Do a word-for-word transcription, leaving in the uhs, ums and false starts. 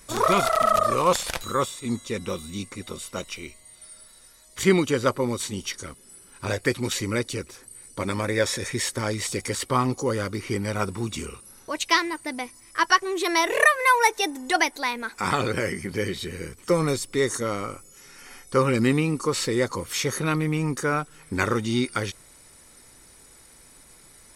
Dost, dost, prosím tě, dost, díky, to stačí. Přijmu tě za pomocníčka, ale teď musím letět. Pana Maria se chystá jistě ke spánku a já bych ji nerad budil. Počkám na tebe a pak můžeme rovnou letět do Betléma. Ale kdeže, to nespěchá. Tohle miminko se jako všechna miminka narodí až